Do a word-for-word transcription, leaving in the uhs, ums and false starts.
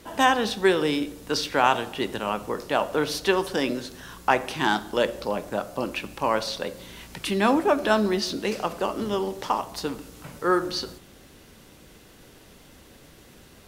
That is really the strategy that I've worked out. There's still things I can't lick, like that bunch of parsley. But you know what I've done recently? I've gotten little pots of herbs